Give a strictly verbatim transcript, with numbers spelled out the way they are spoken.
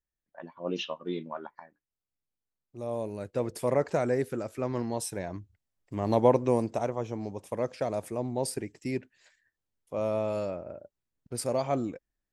بقالي حوالي شهرين ولا حاجة. لا والله. طب اتفرجت على ايه في الافلام المصري يا عم؟ ما انا برضو انت عارف عشان ما بتفرجش على افلام مصري كتير. ف بصراحة